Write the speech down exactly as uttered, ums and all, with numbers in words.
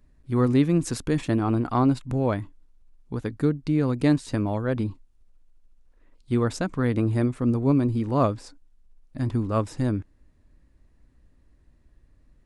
You are leaving suspicion on an honest boy, with a good deal against him already. You are separating him from the woman he loves, and who loves him.